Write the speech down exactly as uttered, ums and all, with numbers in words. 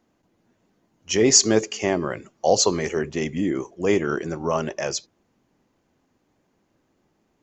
J. Smith-Cameron also made her debut later in the run as